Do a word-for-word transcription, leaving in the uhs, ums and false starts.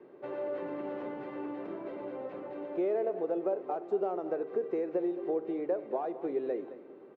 கேரள முதல்வர் அச்சுதானந்தருக்கு தேர்தலில் போட்டியிட வாய்ப்பு இல்லை.